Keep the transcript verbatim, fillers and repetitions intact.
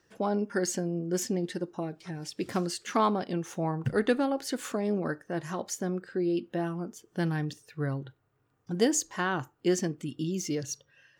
One person listening to the podcast becomes trauma-informed or develops a framework that helps them create balance, then I'm thrilled. This path isn't the easiest,